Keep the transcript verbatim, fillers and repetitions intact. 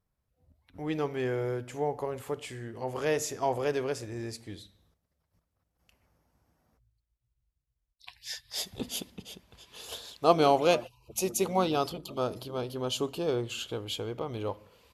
Oui, non, mais euh, tu vois, encore une fois, tu... En vrai, c'est... En vrai, de vrai, c'est des excuses. Non, mais en vrai, tu sais tu sais que moi, il y a un truc qui m'a qui m'a qui m'a choqué, euh, je savais je savais pas, mais genre...